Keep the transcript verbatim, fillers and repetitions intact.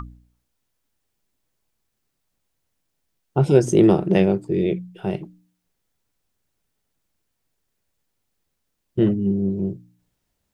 あ、そうです。今、大学、はい。うん。